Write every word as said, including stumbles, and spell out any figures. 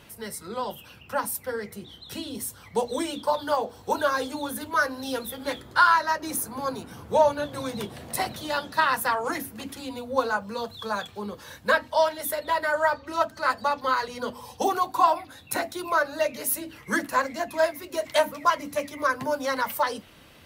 love, prosperity, peace. But we come now, we not use the man name to make all of this money. What we do with it? Take it and cause a rift between the whole of blood clot. You know. Not only say that I rob blood clot, Bob Marley, you know. Who no come, take him man legacy, return, get where if you get everybody take him man money and a fight.